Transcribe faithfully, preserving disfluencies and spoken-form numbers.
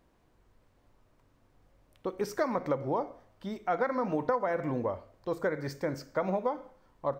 तो इसका मतलब हुआ कि अगर मैं मोटा वायर लूँगा तो उसका रेजिस्टेंस कम होगा और